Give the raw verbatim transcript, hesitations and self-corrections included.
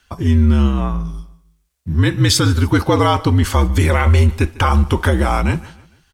in uh, me- messa dentro quel quadrato mi fa veramente tanto cagare.